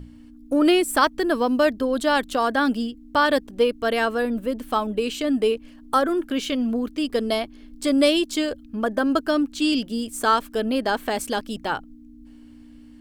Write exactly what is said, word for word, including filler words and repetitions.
उ'नें सत्त नवंबर दो ज्हार चौदां गी भारत दे पर्यावरणविद् फाउंडेशन दे अरुण कृष्णमूर्ति कन्नै चेन्नई च मदंबक्कम झील गी साफ करने दा फैसला कीता।